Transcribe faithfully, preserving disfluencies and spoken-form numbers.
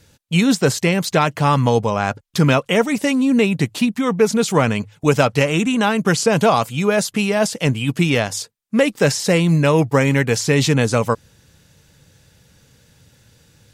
Use the Stamps dot com mobile app to mail everything you need to keep your business running with up to eighty-nine percent off U S P S and U P S. Make the same no-brainer decision as over